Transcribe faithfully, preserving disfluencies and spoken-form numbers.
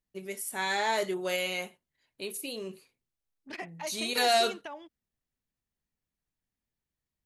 aniversário, é, enfim, É sempre assim, dia. então.